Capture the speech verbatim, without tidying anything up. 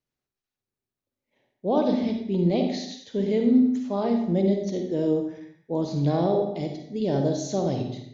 What had been next to him five minutes ago was now at the other side.